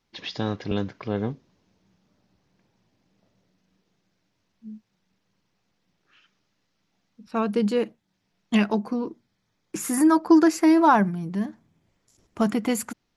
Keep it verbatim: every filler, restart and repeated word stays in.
Geçmişten hatırladıklarım. Sadece e, okul sizin okulda şey var mıydı? Patates